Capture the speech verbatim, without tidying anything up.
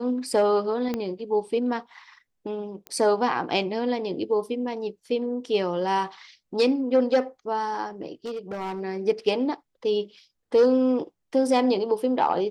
sợ hơn là những cái bộ phim mà um, sợ và ám ảnh hơn là những cái bộ phim mà nhịp phim kiểu là nhấn dồn dập và mấy cái đoạn uh, giật gân á. Thì thường thường xem những cái bộ phim đó thì